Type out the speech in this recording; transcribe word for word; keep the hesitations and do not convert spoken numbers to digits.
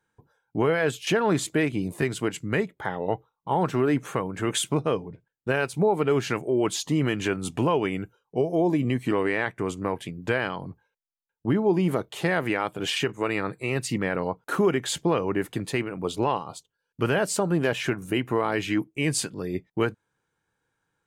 Whereas, generally speaking, things which make power aren't really prone to explode. That's more of a notion of old steam engines blowing or early nuclear reactors melting down. We will leave a caveat that a ship running on antimatter could explode if containment was lost, but that's something that should vaporize you instantly with